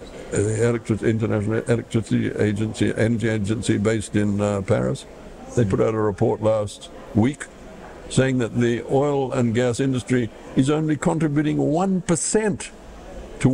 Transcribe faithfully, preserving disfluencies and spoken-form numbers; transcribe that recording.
the Electric, International Electricity Agency, Energy Agency based in uh, Paris. They put out a report last week saying that the oil and gas industry is only contributing one percent